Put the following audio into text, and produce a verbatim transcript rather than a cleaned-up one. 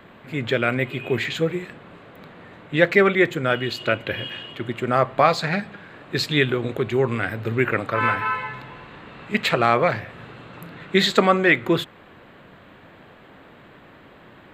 की जलाने की कोशिश हो रही है, या केवल ये चुनावी स्टंट है? क्योंकि चुनाव पास है इसलिए लोगों को जोड़ना है, ध्रुवीकरण करना है। ये छलावा है। इस संबंध में एक गोष्ठी